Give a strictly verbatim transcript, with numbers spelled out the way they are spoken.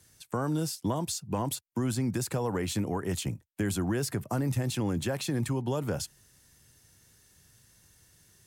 firmness, lumps, bumps, bruising, discoloration, or itching. There's a risk of unintentional injection into a blood vessel.